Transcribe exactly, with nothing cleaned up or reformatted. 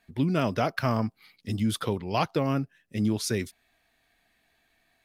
blue nile dot com and use code locked on and you'll save